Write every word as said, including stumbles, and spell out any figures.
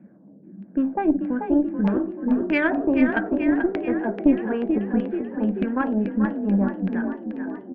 Besides boosting smoke, kerosene is a quick way to boost consumer intimacy in their products.